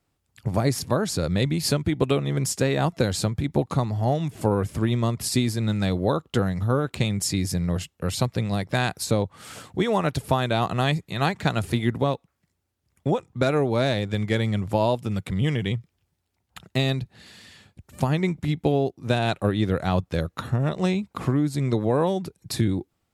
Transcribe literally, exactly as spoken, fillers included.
vice versa. Maybe some people don't even stay out there. Some people come home for a three-month season and they work during hurricane season or or something like that. So we wanted to find out, and I and I kind of figured, well, what better way than getting involved in the community and finding people that are either out there currently cruising the world to